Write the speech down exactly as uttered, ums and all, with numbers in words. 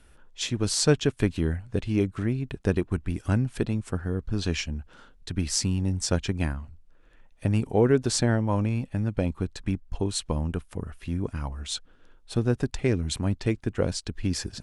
She was such a figure that he agreed that it would be unfitting for her position to be seen in such a gown, and he ordered the ceremony and the banquet to be postponed for a few hours, so that the tailors might take the dress to pieces